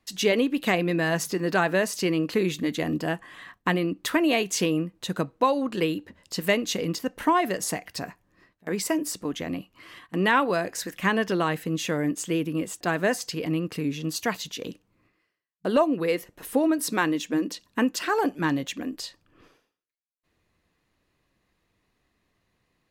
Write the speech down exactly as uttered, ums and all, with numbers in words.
Jenny became immersed in the diversity and inclusion agenda and in twenty eighteen took a bold leap to venture into the private sector. Very sensible, Jenny. And now works with Canada Life Insurance leading its diversity and inclusion strategy, along with performance management and talent management.